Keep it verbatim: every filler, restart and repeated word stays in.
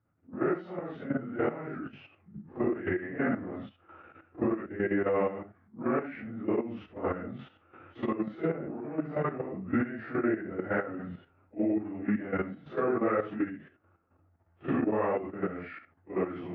Red Sox and the Dodgers put a ambulance, put a uh, rush into those plans. So instead, we're going to talk about the big trade that happened over the weekend. It started last week. Took a while to finish, but it's